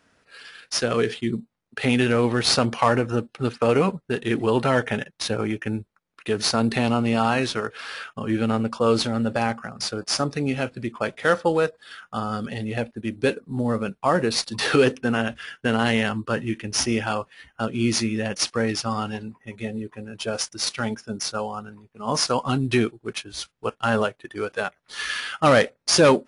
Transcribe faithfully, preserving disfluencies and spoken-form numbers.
So if you paint it over some part of the, the photo, it will darken it. So you can give suntan on the eyes or, or even on the clothes or on the background. So it's something you have to be quite careful with, um, and you have to be a bit more of an artist to do it than I, than I am, but you can see how, how easy that sprays on, and again you can adjust the strength and so on, and you can also undo, which is what I like to do with that. All right, so